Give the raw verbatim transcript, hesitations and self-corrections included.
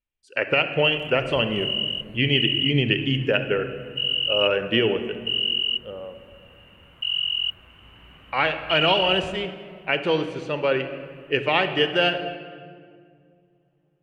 At that point, that's on you. You need to you need to eat that dirt uh, and deal with it. Uh, I, in all honesty, I told this to somebody. If I did that,